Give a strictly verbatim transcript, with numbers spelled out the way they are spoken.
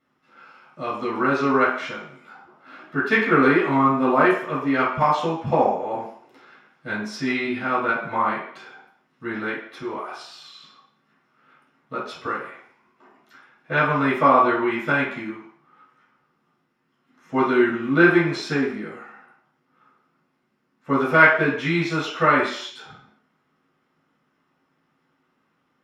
of the resurrection, particularly on the life of the Apostle Paul, and see how that might relate to us. Let's pray. Heavenly Father, we thank you for the living Savior, for the fact that Jesus Christ